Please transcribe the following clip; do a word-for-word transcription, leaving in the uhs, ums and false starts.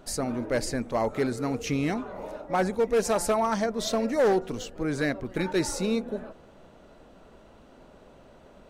São de um percentual que eles não tinham, mas em compensação há a redução de outros, por exemplo, trinta e cinco por cento.